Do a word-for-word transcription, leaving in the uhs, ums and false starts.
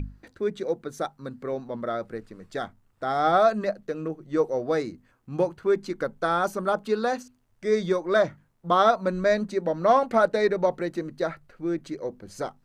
ធ្វើជាឧបសគ្គមិនព្រមបម្រើព្រះជាម្ចាស់តើអ្នកទាំងនោះយកអ្វីមកធ្វើជាកត្តាសម្រាប់ជាលេសគេយកលេសបើមិនមែនជាបំណងផាតីរបស់ព្រះជាម្ចាស់ធ្វើជាឧបសគ្គ